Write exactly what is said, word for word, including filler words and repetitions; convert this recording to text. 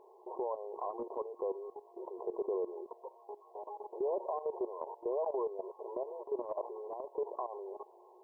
when Army twenty-seven থেকে বেরোবে। Death on the General, Darrell Williams, commanding general of the United States Army,